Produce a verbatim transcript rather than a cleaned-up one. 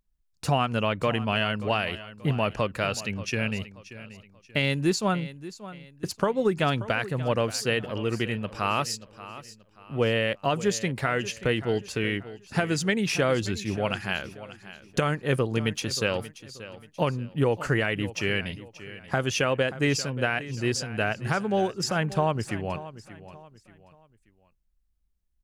time that I got in my own way in my podcasting journey. And this one, it's probably going back on what I've said a little bit in the past, where I've just encouraged people to have as many shows as you want to have. Don't ever limit yourself on your creative journey. Have a show about this and that and this and that, and have them all at the same time if you want.